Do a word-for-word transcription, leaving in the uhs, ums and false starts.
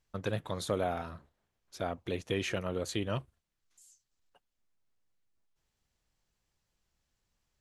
No tenés consola, o sea, PlayStation o algo así, ¿no?